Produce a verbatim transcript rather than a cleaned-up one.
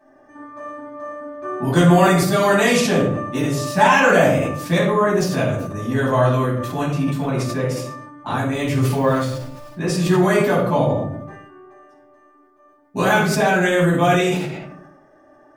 Well, good morning, Stillwater Nation. It is Saturday, February the seventh, in the year of our Lord twenty twenty-six. I'm Andrew Forrest. This is your wake-up call. Well, happy Saturday, everybody.